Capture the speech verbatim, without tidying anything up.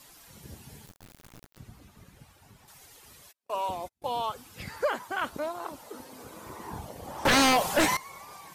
Oh, fuck. Oh.